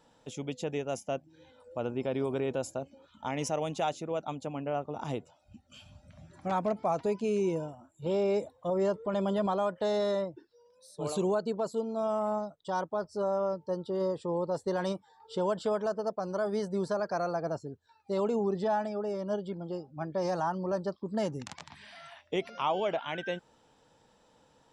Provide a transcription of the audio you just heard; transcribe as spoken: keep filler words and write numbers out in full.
शुभेच्छा देत असतात, पदाधिकारी वगैरे येत असतात आणि सर्वांचे आशीर्वाद आमच्या मंडळाला आहेत. पण आपण पाहतोय की हे अविरतपणे म्हणजे मला वाटतं सुरुवातीपासून चार पाच त्यांचे शो होत असतील आणि शेवट शेवटला तर पंधरा वीस दिवसाला करायला लागत असेल. तर एवढी ऊर्जा आणि एवढी एनर्जी म्हणजे म्हणता या लहान मुलांच्यात कुठनं येते? एक आवड आणि त्यां